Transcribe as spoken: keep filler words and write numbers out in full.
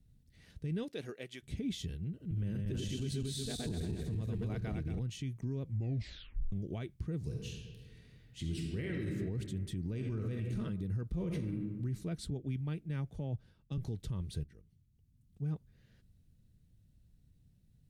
They note that her education meant that she was separated from other black people and she grew up most white privilege. She was rarely forced into labor of any kind, and her poetry reflects what we might now call Uncle Tom syndrome. Well,